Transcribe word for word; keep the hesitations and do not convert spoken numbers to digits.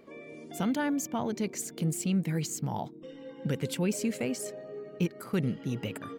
Sometimes politics can seem very small, but the choice you face, it couldn't be bigger.